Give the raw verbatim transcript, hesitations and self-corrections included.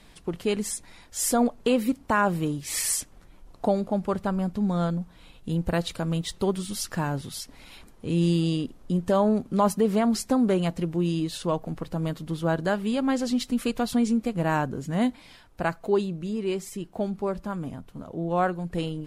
porque eles são evitáveis com o comportamento humano em praticamente todos os casos. E então nós devemos também atribuir isso ao comportamento do usuário da via, mas a gente tem feito ações integradas, né, para coibir esse comportamento. O órgão tem